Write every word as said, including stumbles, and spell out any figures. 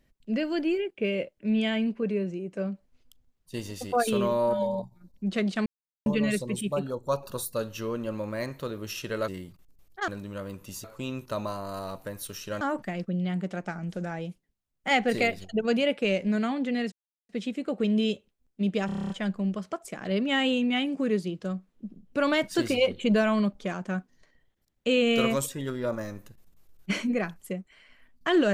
Devo dire che mi ha incuriosito. Sì, sì, sì, Poi, sono, mhmm, cioè diciamo un sono, genere se non specifico. sbaglio, quattro stagioni al momento, deve uscire la sei Ah, nel duemilaventisei, quinta, ma penso usciranno. ah, ok, quindi neanche tra tanto, dai. Eh, Sì, perché cioè, sì. devo dire che non ho un genere specifico, quindi mi piace anche un po' spaziare. Mi hai, mi hai incuriosito. Prometto Sì, sì, che sì. ci darò un'occhiata. Te lo E consiglio vivamente. grazie. Allora,